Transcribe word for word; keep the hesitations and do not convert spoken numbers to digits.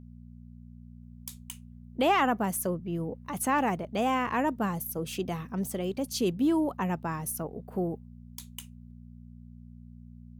Ɗaya a raba sau biyu a tara da ɗaya a raba sau shida, amsar ita ce biyu a raba sau uku.